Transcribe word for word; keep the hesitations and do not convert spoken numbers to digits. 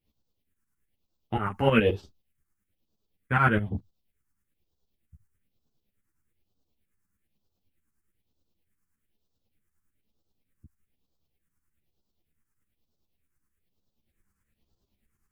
Ah, pobres. Claro.